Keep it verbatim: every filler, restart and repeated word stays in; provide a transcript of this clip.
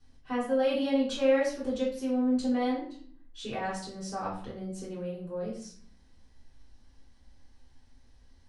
"Has the lady any chairs for the gypsy woman to mend?" she asked in a soft and insinuating voice.